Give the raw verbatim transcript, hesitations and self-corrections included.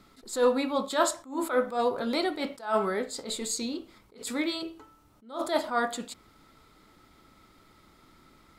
So we will just move our bow a little bit downwards, as you see. It's really not that hard to